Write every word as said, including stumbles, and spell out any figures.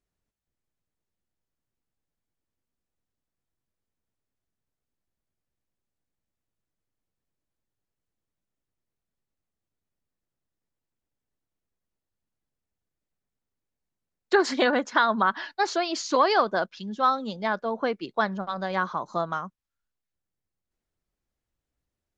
就是因为这样吗？那所以所有的瓶装饮料都会比罐装的要好喝吗？